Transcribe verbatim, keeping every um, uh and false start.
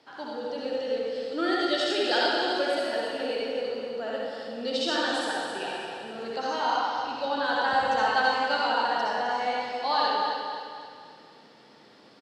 आपको बोलते बोलते उन्होंने तेजस्वी यादव को फिर से हल्के लेते हुए उन पर निशाना साध दिया। उन्होंने कहा कि कौन आता है जाता है, कब आता है जाता है, और